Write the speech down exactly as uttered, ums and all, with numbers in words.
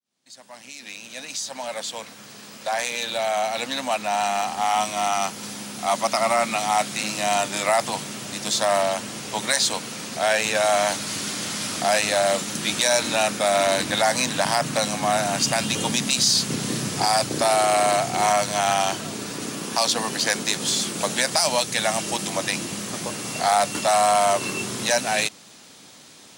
Sa pang-hearing, yan isa sa mga rason. Dahil uh, alam niyo naman na uh, ang uh, uh, patakaran ng ating uh, liderato dito sa Kongreso ay uh, ay uh, bigyan at uh, galangin lahat ng mga standing committees at uh, ang uh, House of Representatives. Pag pinatawag, kailangan po dumating. At uh, yan ay